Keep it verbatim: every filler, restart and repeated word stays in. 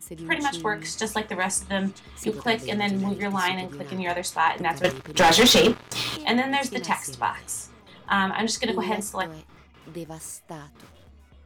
Pretty much works just like the rest of them. You click and then move your line and click in your other spot, and that's what draws your shape. And then there's the text box. Um, I'm just going to go ahead and select